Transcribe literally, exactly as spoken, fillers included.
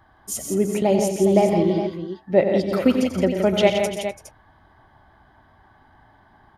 replaced Levy, but he quit the project.